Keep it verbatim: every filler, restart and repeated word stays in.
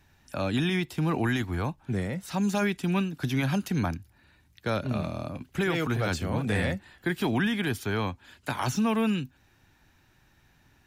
일, 이 위 팀을 올리고요. 네. 삼, 사 위 팀은 그중에 한 팀만. 그러니까 음. 어, 플레이오프를 해가지고 네. 네. 그렇게 올리기로 했어요. 근데 아스널은